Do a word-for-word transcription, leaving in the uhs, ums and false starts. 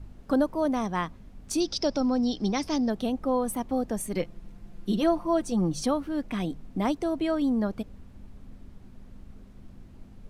このコーナーは地域とともに皆さんの健康をサポートする医療法人消風会内藤病院の手